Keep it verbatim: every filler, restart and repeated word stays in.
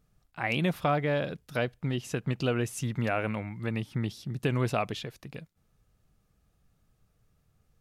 Eine Frage treibt mich seit mittlerweile sieben Jahren um, wenn ich mich mit den U S A beschäftige.